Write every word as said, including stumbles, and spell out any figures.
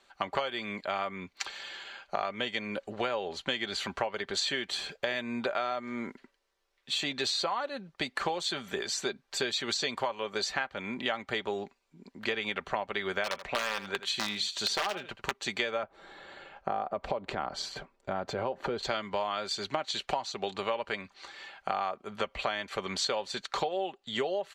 I'm quoting um, uh, Megan Wells. Megan is from Property Pursuit, and um, she decided because of this that uh, she was seeing quite a lot of this happen, young people getting into property without a plan, that she's decided to put together uh, a podcast uh, to help first-home buyers as much as possible developing uh, the plan for themselves. It's called Your